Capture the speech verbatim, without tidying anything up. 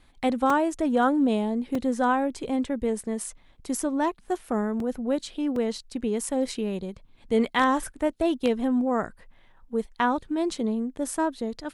advised a young man who desired to enter business to select the firm with which he wished to be associated, then ask that they give him work, without mentioning the subject of